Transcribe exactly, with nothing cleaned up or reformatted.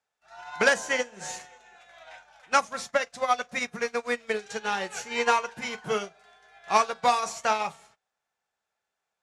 Blessings. Enough respect to all the people in the windmill tonight. Seeing all the people, all the bar staff.